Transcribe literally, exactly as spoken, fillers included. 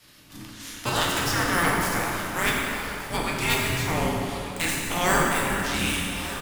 But like the turnaround stuff, right? What we can't control is our energy